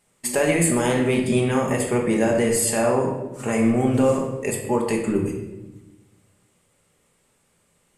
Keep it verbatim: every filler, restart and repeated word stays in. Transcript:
El Estadio Ismael Benigno es propiedad del São Raimundo Esporte Clube.